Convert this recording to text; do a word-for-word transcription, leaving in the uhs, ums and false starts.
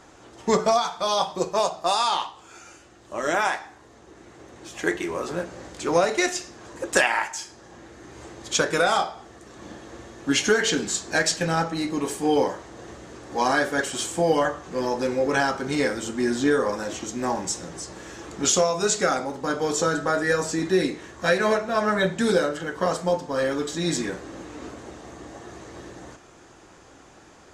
All right. It's tricky, wasn't it? Did you like it? Look at that. Let's check it out. Restrictions. X cannot be equal to four. Why? If x was four, well, then what would happen here? This would be a zero, and that's just nonsense. We'll solve this guy. Multiply both sides by the L C D. Now, you know what? No, I'm not going to do that. I'm just going to cross multiply here. It looks easier.